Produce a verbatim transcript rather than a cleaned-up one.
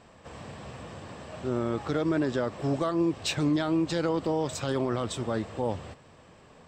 어, 그러면 이제 구강 청량제로도 사용을 할 수가 있고,